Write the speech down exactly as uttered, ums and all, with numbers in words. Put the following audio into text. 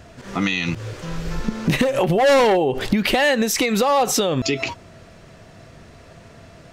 I mean... Whoa! You can! This game's awesome! Dick.